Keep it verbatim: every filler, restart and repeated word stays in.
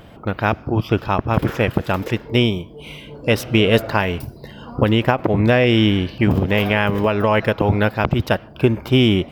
นะครับผู้สื่อข่าวภาคพิเศษประจำซิดนีย์ เอส บี เอส ไทยวันนี้ครับผมได้อยู่ในงานวันลอยกระทงนะครับที่จัดขึ้นที่